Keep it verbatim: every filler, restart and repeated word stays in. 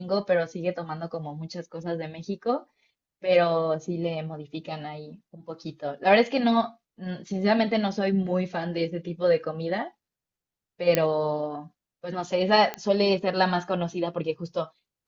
gringo, pero sigue tomando como muchas cosas de México, pero sí le modifican ahí un poquito. La verdad es que no, mm, sinceramente no soy muy fan de ese tipo de comida, pero pues no sé, esa suele ser la más conocida porque justo